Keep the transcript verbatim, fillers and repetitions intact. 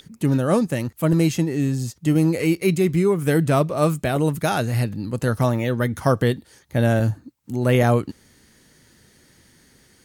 doing their own thing, Funimation is doing a, a debut of their dub of Battle of Gods. They had what they're calling a red carpet kind of layout.